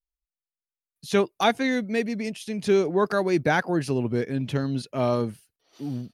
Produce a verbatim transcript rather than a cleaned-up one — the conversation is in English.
So I figured maybe it'd be interesting to work our way backwards a little bit in terms of